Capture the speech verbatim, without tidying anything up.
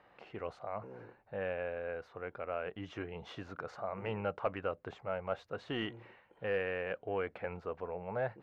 ひろさん、うんえー、それから伊集院静香さん、みんな旅立ってしまいましたし、うんえー、大江健三郎もね、